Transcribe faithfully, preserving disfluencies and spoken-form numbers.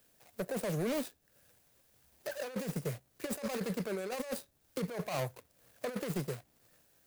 Ο Κώστας Βουλής ερωτήθηκε ποιος θα πάρει το κύπελλο Ελλάδας, είπε ο ΠΑΟΚ. Ερωτήθηκε